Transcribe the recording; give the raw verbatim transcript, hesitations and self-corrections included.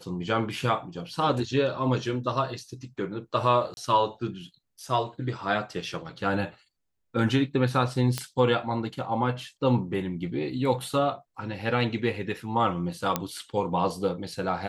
katılmayacağım, bir şey yapmayacağım. Sadece amacım daha estetik görünüp daha sağlıklı sağlıklı bir hayat yaşamak. Yani öncelikle mesela senin spor yapmandaki amaç da mı benim gibi, yoksa hani herhangi bir hedefin var mı? Mesela bu spor bazlı, mesela